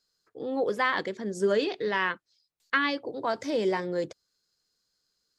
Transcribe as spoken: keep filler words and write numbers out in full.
ngộ ra ở cái phần dưới ấy, là ai cũng có thể là người